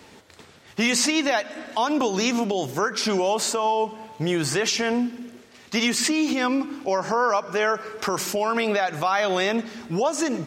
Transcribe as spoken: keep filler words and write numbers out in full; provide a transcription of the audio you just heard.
Do you see that unbelievable virtuoso musician? Did you see him or her up there performing that violin? Wasn't